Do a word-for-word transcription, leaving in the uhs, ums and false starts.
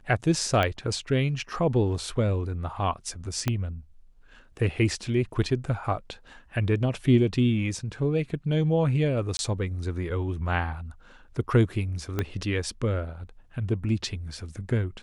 At this sight a strange trouble swelled in the hearts of the seamen. They hastily quitted the hut, and did not feel at ease until they could no more hear the sobbings of the old man, the croakings of the hideous bird, and the bleatings of the goat.